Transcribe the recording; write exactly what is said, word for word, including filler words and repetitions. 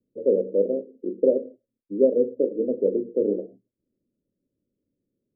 Sota la serra i prop hi ha restes d'un aqüeducte romà.